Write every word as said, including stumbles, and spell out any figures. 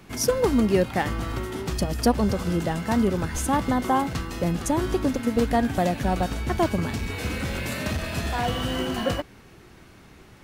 Sungguh menggiurkan. Cocok untuk dihidangkan di rumah saat Natal dan cantik untuk diberikan kepada kerabat atau teman.